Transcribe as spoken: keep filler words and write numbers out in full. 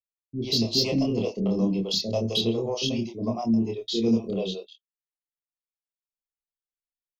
Llicenciat en Dret per la Universitat de Saragossa i diplomat en Direcció d'Empreses.